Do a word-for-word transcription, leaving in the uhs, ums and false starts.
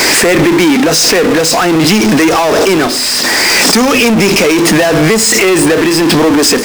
verb be plus verb plus ing, they are enough to indicate that this is the present progressive